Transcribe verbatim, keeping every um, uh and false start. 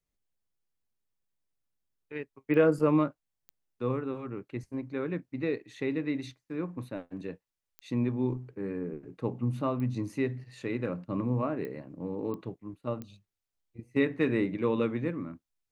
Evet, bu biraz ama doğru doğru kesinlikle öyle. Bir de şeyle de ilişkisi yok mu sence? Şimdi bu e, toplumsal bir cinsiyet şeyi de var, tanımı var ya, yani o, o toplumsal cinsiyetle de ilgili olabilir mi?